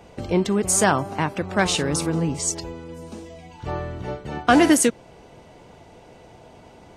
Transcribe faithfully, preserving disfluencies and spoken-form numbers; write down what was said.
into itself after pressure is released. Under the super